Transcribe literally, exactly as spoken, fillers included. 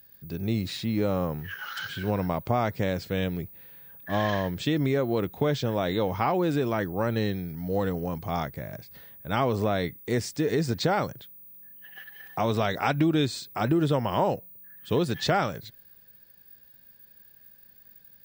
Denise, she um she's one of my podcast family. Um, she hit me up with a question like, yo, how is it like running more than one podcast? And I was like, it's still it's a challenge. I was like, I do this, I do this on my own. So it's a challenge.